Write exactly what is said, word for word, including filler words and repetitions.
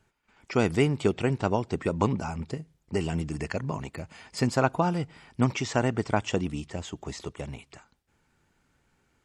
cioè venti o trenta volte più abbondante dell'anidride carbonica, senza la quale non ci sarebbe traccia di vita su questo pianeta.